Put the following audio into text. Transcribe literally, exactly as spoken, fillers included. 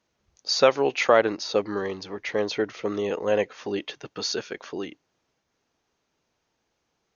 Several Trident submarines were transferred from the Atlantic Fleet to the Pacific Fleet.